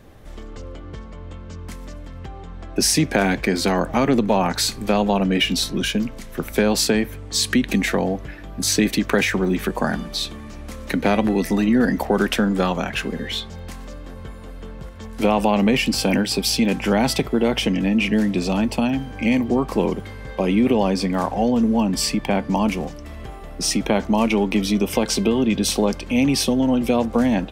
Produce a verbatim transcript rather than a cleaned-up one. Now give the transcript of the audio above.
The C PAC is our out-of-the-box valve automation solution for fail-safe, speed control, and safety pressure relief requirements, compatible with linear and quarter-turn valve actuators. Valve automation centers have seen a drastic reduction in engineering design time and workload by utilizing our all-in-one C PAC module. The C PAC module gives you the flexibility to select any solenoid valve brand